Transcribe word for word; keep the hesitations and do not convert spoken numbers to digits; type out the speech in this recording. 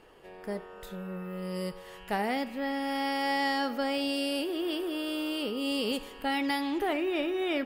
கற்று கரவை கணங்கள்